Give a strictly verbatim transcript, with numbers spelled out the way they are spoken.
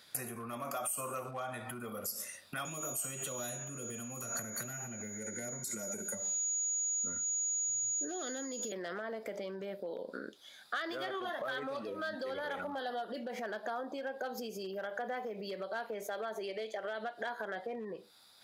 jiru nama qabsoorra waan hedduu dabarsa nama qabsoo jecha waa hedduu dhabe namoota akkana kana kana gargaaruun silaa dirqama. No, namni kenna maal akka ta'e hin beeku. Ani garuu bara mootummaan doolaara kuma lamaaf dhibba shan akkaawuntii irra qabsiisi rakkataa kee biyya baqaa keessaa baase jedhee carraa badhaa kana kenne.